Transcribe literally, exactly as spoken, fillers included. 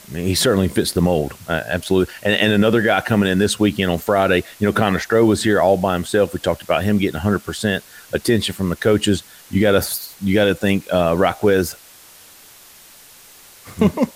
I mean, he certainly fits the mold. Uh, absolutely. And, and another guy coming in this weekend on Friday, you know, Connor Stroh was here all by himself. We talked about him getting one hundred percent attention from the coaches. You got to you got to think uh, Raquez.